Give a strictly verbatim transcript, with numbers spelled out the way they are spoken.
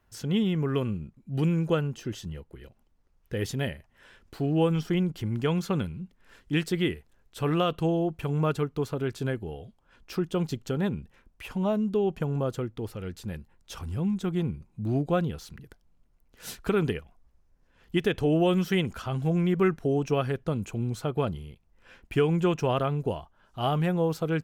스니 물론 문관 출신이었고요. 대신에 부원수인 김경선은 일찍이 전라도 병마절도사를 지내고 출정 직전엔 평안도 병마절도사를 지낸 전형적인 무관이었습니다. 그런데요, 이때 도원수인 강홍립을 보좌했던 종사관이 병조좌랑과 암행어사를